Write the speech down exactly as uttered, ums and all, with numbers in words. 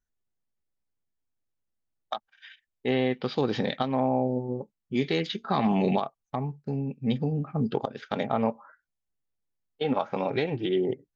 あ、えっと、そうですね。あの、茹で時間も、まあ、さんぷん、にふんはんとかですかね。あの、っていうのは、その、レンジ